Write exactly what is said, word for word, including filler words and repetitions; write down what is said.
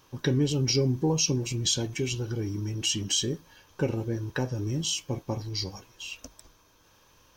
El que més ens omple són els missatges d'agraïment sincer que rebem cada mes per part d'usuaris.